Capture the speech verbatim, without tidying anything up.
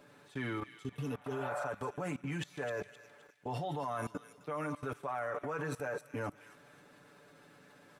to, to you know, go outside. But wait, you said, well, hold on, thrown into the fire. What is that? You know,